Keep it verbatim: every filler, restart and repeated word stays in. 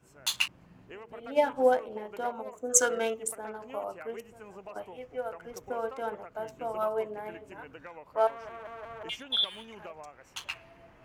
Biblia huwa inatoa mafunzo mengi sana kwa Wakristo. Kwa hivyo Wakristo wote wanapaswa wawe nayo na